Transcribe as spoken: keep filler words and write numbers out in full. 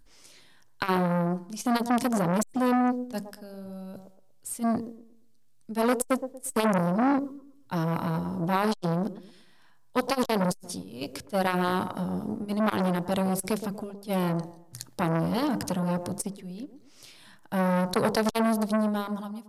A když se nad tím tak zamyslím, tak uh, si velice cením a, a vážím otevřenosti, která uh, minimálně na pedagogické fakultě panuje a kterou já pociťuji. Uh, tu otevřenost vnímám hlavně v